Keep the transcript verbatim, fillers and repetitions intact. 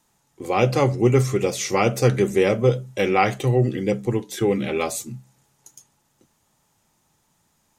Weiter wurde für das Schweizer Gewerbe Erleichterung in der Produktion erlassen.